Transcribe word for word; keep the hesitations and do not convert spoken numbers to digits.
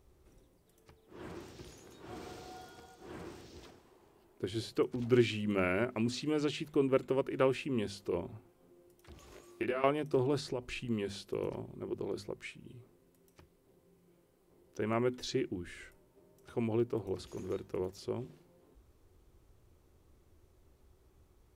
Takže si to udržíme a musíme začít konvertovat i další město. Ideálně tohle slabší město, nebo tohle slabší. Tady máme tři už. Bychom mohli tohle zkonvertovat, co?